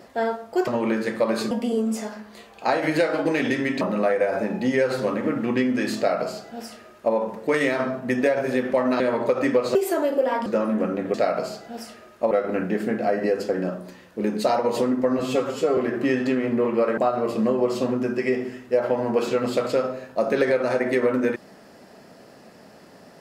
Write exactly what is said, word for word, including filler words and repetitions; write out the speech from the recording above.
उसले चाहिँ कलेक्सन दिन्छ आई भिजाको कुनै लिमिट भन्न लागिरहेको थिएँ डिएस भनेको डुरिङ द स्टाटस अब कोही यहाँ विद्यार्थी चाहिँ पढ्न अब कति वर्ष समयको लागि दाउने भन्नेको स्टाटस अब कुनै डेफिनेट आइडिया छैन उसले चार वर्ष पनि पढ्न सक्छ उसले पिएचडीमा इनरोल गरे पाँच वर्ष नौ वर्षसम्म त्यतिकै एफएममा बसिरहन सक्छ त्यसले गर्दाखेरि के भने